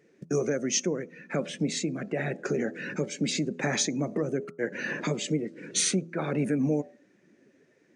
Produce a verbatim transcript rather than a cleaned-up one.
of every story. Helps me see my dad clear. Helps me see the passing of my brother clear. Helps me to seek God even more.